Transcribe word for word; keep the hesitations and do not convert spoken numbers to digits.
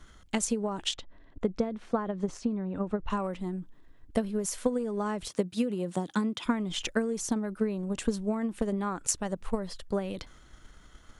As he watched, the dead flat of the scenery overpowered him, though he was fully alive to the beauty of that untarnished early summer green which was worn for the nonce by the poorest blade.